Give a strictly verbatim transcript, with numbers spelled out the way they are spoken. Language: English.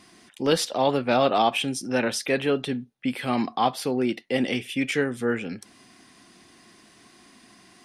List all the valid options that are scheduled to become obsolete in a future version.